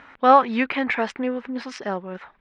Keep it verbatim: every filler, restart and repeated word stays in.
Well, you can trust me with Missus Elworth.